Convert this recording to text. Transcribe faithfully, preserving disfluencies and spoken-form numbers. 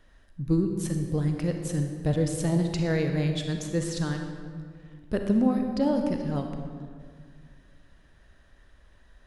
Boots and blankets and better sanitary arrangements this time, but the more delicate help.